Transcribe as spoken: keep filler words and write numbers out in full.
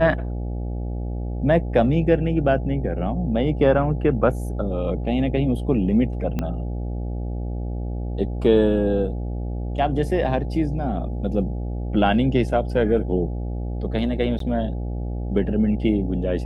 मैं कमी करने की बात नहीं कर रहा हूँ, मैं ये कह रहा हूँ कि बस अ, कहीं ना कहीं उसको लिमिट करना है। एक अ, क्या आप जैसे हर चीज़ ना, मतलब प्लानिंग के हिसाब से अगर हो तो कहीं ना कहीं उसमें बेटरमेंट की गुंजाइश